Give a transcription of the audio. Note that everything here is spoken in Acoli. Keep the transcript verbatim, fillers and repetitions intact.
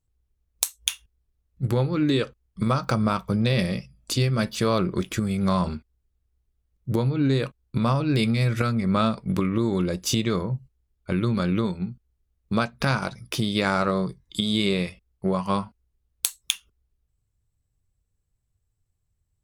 Bwom olik ma ka makone tye macol ocung i ngom. Bwom olik ma olinge rangi ma bulu lacido, alum alum, matar ki yaro iye woko.